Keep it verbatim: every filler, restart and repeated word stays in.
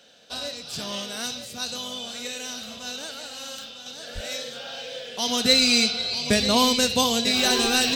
جانم فدای رهبرم. آماده ای به نام والی الولی